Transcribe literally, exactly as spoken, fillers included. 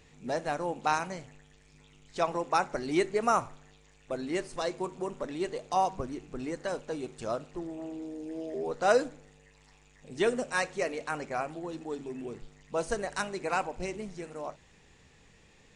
mấy ta rôm bán đi trong rôm bán phần liệt biết không phần liệt xoay cốt bốn phần liệt để o phần liệt phần liệt tới tới dược chởn tu tới dương thằng ai kia này ăn này cả mùi mùi mùi mùi bờ sân này ăn này cả một phen đi dương rồi